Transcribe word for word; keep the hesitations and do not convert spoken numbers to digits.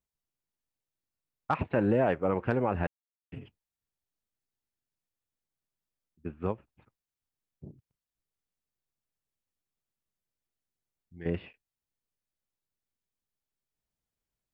احسن لاعب، انا بتكلم على الهداف. بالظبط. ماشي.